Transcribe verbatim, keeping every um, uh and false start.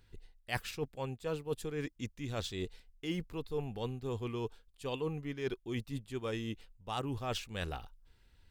একশো পঞ্চাশ বছরের ইতিহাসে এই প্রথম বন্ধ হল চলনবিলের ঐতিহ্যবাহী বারুহাস মেলা।